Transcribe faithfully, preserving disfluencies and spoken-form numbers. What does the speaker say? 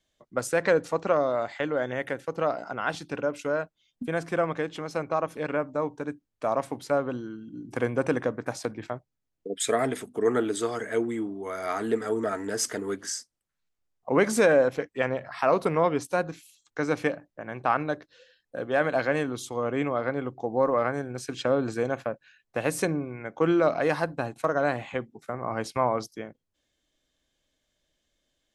بس هي كانت فترة حلوة يعني، هي كانت فترة انعاشت الراب شوية. في ناس كتير ما كانتش مثلا تعرف ايه الراب ده، وابتدت تعرفه بسبب الترندات اللي كانت بتحصل دي، فاهم؟ وبصراحة اللي في الكورونا اللي ظهر قوي وعلم قوي مع الناس كان ويجز. ويجز في يعني حلاوته ان هو بيستهدف كذا فئة. يعني انت عندك بيعمل اغاني للصغيرين واغاني للكبار واغاني للناس الشباب اللي زينا، فتحس ان كل اي حد هيتفرج عليها هيحبه، فاهم؟ او هيسمعه قصدي يعني.